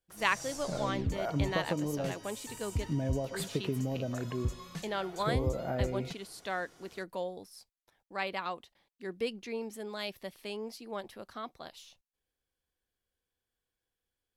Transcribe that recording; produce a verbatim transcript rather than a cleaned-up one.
exactly what Juan did in that episode. Like I want you to go get my work speaking more than I do. And on one, so I... I want you to start with your goals. Write out your big dreams in life, the things you want to accomplish.